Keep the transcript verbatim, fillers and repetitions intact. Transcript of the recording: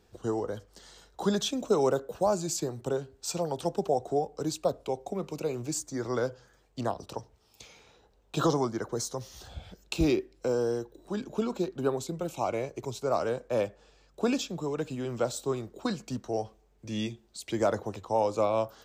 cinque ore. Quelle cinque ore quasi sempre saranno troppo poco rispetto a come potrei investirle in altro. Che cosa vuol dire questo? Che eh, que- quello che dobbiamo sempre fare e considerare è quelle cinque ore che io investo in quel tipo di spiegare qualche cosa,